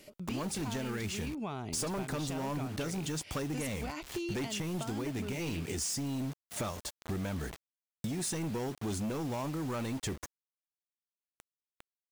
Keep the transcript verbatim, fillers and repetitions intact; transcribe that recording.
Once in a generation, someone comes along who doesn't just play the game. They change the way the game is seen, felt, remembered. Usain Bolt was no longer running to